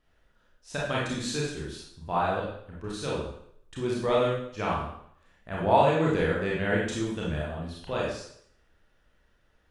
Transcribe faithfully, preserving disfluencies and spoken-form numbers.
sent my two sisters, Violet and Priscilla, to his brother John, and while they were there, they married two of the men on his place.